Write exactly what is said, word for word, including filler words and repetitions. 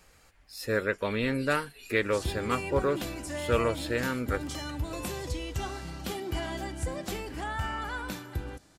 Se recomienda que los semáforos solo sean responsables